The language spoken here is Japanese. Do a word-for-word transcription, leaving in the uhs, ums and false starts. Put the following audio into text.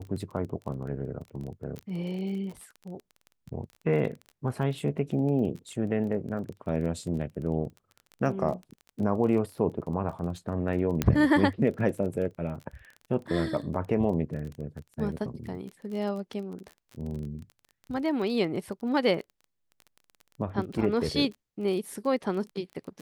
食事会とかのレベルだと思うけど。ええ、すご。で、まあ、最終的に終電で何とか帰るらしいんだけど、なんか名残惜しそうというか、まだ話足んないよみたいな雰囲気で解散するから、ちょっとなんか化け物みたいなやつがたくさんまいあるかも確かね。に、それは化け物だ。うん。まあでもいいよね。そこまでまあ、吹たっ切れ楽てしる。い、ね、すごい楽しいってこと